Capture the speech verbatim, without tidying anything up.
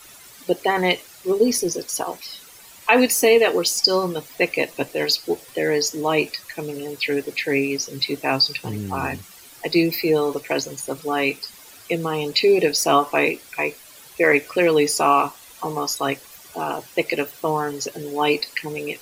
but then it releases itself. I would say that we're still in the thicket, but there's there is light coming in through the trees in two thousand twenty-five. Mm. I do feel the presence of light. In my intuitive self, I, I very clearly saw almost like a thicket of thorns and light coming